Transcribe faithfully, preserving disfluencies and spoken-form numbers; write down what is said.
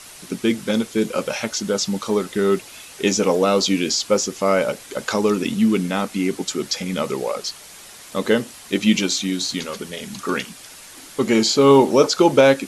The big benefit of a hexadecimal color code is it allows you to specify a, a color that you would not be able to obtain otherwise. Okay, if you just use, you know, the name green. Okay, so let's go back